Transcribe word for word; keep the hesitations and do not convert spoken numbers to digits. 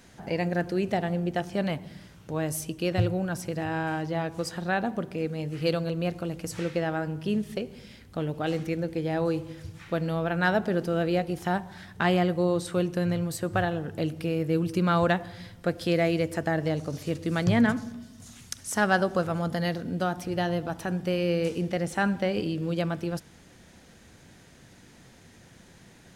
Eran gratuitas, eran invitaciones, pues si queda alguna será ya cosa rara, porque me dijeron el miércoles que solo quedaban quince, con lo cual entiendo que ya hoy pues no habrá nada, pero todavía quizás hay algo suelto en el museo para el que de última hora pues quiera ir esta tarde al concierto. Y mañana, sábado, pues vamos a tener dos actividades bastante interesantes y muy llamativas.